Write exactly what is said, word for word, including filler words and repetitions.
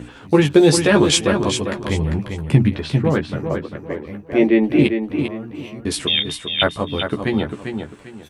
What has been established by public opinion can be destroyed by public opinion, and indeed destroyed by public opinion.